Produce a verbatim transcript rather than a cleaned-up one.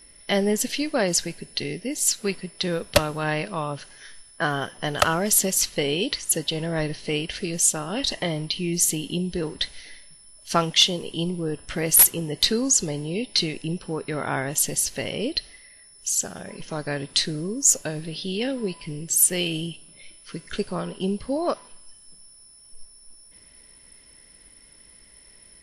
And there's a few ways we could do this. We could do it by way of uh, an R S S feed, so generate a feed for your site and use the inbuilt function in WordPress in the Tools menu to import your R S S feed. So if I go to Tools over here, we can see, if we click on Import,